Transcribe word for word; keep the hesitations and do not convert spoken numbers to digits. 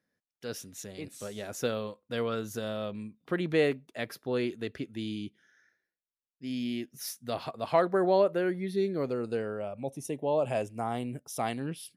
Just insane. It's... But yeah, so there was um pretty big exploit. They the the the the hardware wallet they're using, or their their uh, multi-sig wallet, has nine signers,